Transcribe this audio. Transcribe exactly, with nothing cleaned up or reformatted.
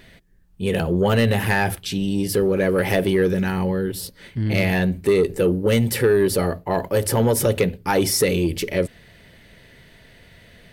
you know, one and a half G's or whatever heavier than ours. Mm. And the, the winters are, are, it's almost like an ice age. Every,